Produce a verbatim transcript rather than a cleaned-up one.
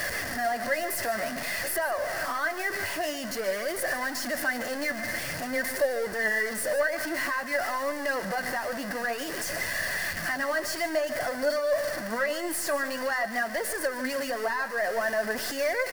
And I like brainstorming. So on your pages, I want you to find in your in your folders, or if you have your own notebook, that would be great. And I want you to make a little brainstorming web. Now this is a really elaborate one over here.